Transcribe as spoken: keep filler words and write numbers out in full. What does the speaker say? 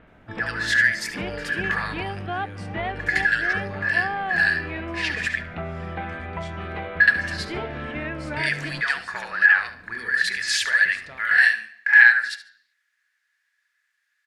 Illustrates the ultimate problem, the conundrum that Jewish people, Semitism. If we don't call it out, we risk it spreading.